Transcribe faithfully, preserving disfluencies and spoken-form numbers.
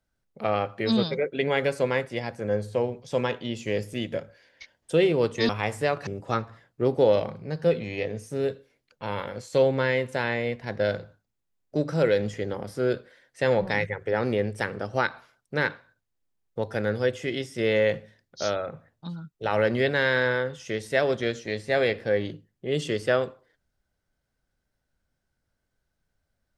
呃，比如说这嗯个另外一个售卖机，它只能售售卖医学系的，所以我觉嗯得还是要看情况。如果那个语言是啊、售卖在它的顾客人群哦，是像我刚才嗯讲比较年长的话，那我可能会去一些呃嗯老人院啊、学校，我觉得学校也可以，因为学校